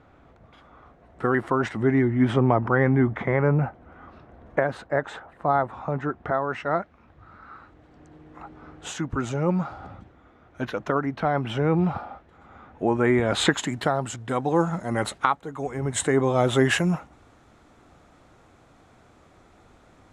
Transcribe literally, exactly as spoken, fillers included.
Very first video using my brand new Canon S X five hundred PowerShot Super Zoom. It's a thirty times zoom with a uh, sixty times doubler, and that's optical image stabilization.